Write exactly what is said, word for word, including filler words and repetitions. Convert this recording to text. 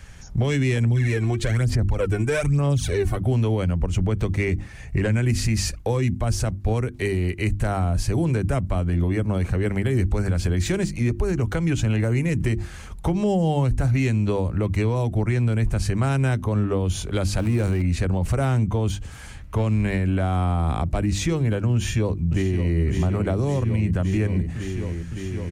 Muy bien, muy bien, muchas gracias por atendernos, eh, Facundo. Bueno, por supuesto que el análisis hoy pasa por eh, esta segunda etapa del gobierno de Javier Milei después de las elecciones y después de los cambios en el gabinete. ¿Cómo estás viendo lo que va ocurriendo en esta semana con los las salidas de Guillermo Francos, con eh, la aparición, el anuncio de Manuel Adorni, también